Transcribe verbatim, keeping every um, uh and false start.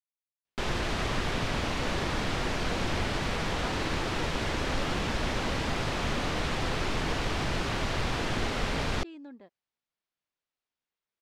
ചെയ്യുന്നുണ്ട്.